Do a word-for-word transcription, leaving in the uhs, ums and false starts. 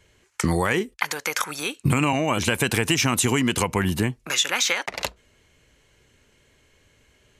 Oui? Elle doit être rouillée? Non, non, je la fais traiter chez Antirouille Métropolitain. Ben, je l'achète.